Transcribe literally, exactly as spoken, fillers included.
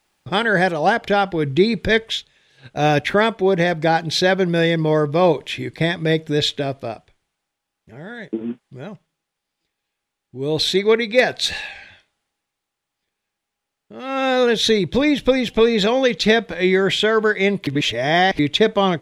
Hunter had a laptop with D-pics, uh, Trump would have gotten seven million more votes. You can't make this stuff up. All right. Mm-hmm. Well, we'll see what he gets. Uh, let's see. Please, please, please only tip your server in cash. You tip on a